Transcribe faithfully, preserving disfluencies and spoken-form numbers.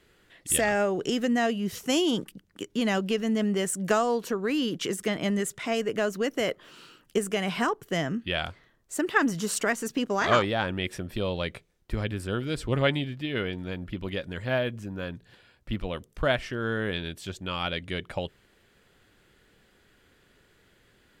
Yeah. So even though you think, you know, giving them this goal to reach is going and this pay that goes with it is going to help them. Yeah. Sometimes it just stresses people out. Oh, yeah. And makes them feel like, do I deserve this? What do I need to do? And then people get in their heads, and then people are pressured, and it's just not a good culture.